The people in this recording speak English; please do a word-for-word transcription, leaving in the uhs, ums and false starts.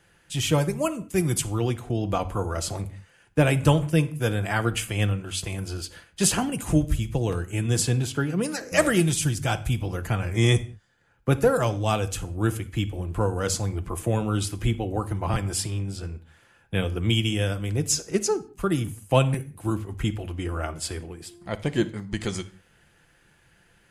Just show. I think one thing that's really cool about pro wrestling that I don't think that an average fan understands is just how many cool people are in this industry. I mean, every industry's got people that are kind of eh, but there are a lot of terrific people in pro wrestling, the performers, the people working behind the scenes, and you know, the media. I mean, it's it's a pretty fun group of people to be around, to say the least. I think it because it